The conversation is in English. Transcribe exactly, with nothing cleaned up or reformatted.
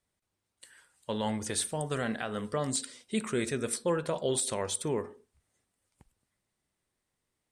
Along with his father and Alan Bruns, he created the Florida All-Stars Tour.